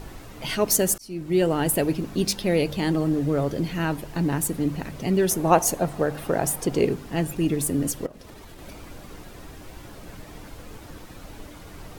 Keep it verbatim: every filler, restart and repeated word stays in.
helps us to realize that we can each carry a candle in the world and have a massive impact. And there's lots of work for us to do as leaders in this world.